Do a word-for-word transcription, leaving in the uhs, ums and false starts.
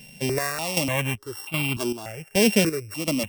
Allow in order to save a life. Those are legitimate